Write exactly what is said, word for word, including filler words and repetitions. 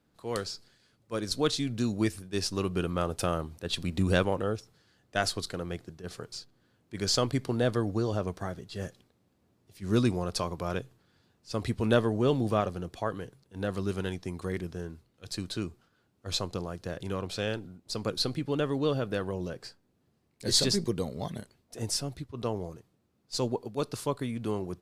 Of course. But it's what you do with this little bit amount of time that we do have on Earth. That's what's going to make the difference. Because some people never will have a private jet. If you really want to talk about it, some people never will move out of an apartment and never live in anything greater than a two two or something like that. You know what I'm saying? Some, some people never will have that Rolex. And some just, people don't want it. And some people don't want it. So wh what the fuck are you doing with